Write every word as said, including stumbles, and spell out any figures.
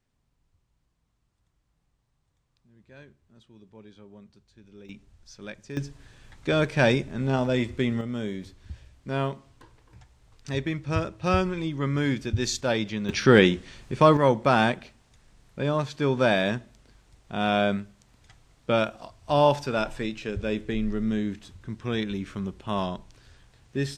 There we go. That's all the bodies I wanted to delete selected. Go OK, and now they've been removed. Now, they've been per permanently removed at this stage in the tree. If I roll back, they are still there, um, but after that feature, they've been removed completely from the part. This